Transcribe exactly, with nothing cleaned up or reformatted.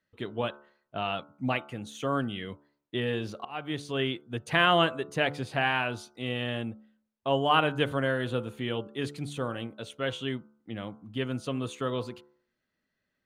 look at what uh, might concern you is obviously the talent that Texas has in a lot of different areas of the field is concerning, especially, you know, given some of the struggles that